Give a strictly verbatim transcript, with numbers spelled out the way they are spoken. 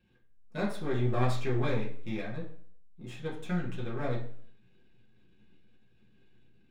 "That's where you lost your way," he added. "You should have turned to the right."